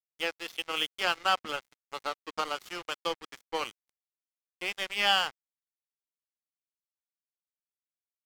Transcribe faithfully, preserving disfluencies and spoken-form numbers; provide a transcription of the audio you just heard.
για τη συνολική ανάπλαση του θαλασσίου μετώπου της πόλης. Είναι μια